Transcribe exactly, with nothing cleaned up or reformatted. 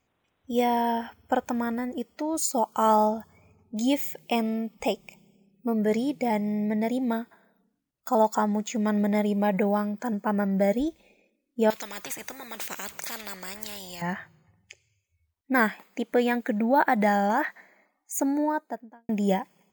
Ya, pertemanan itu soal give and take, memberi dan menerima. Kalau kamu cuman menerima doang tanpa memberi, ya otomatis itu memanfaatkan namanya ya. Nah, tipe yang kedua adalah semua tentang dia.